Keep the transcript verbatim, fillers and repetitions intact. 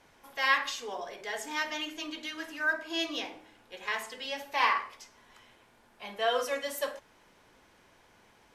Factual. It doesn't have anything to do with your opinion. It has to be a fact. And those are the support.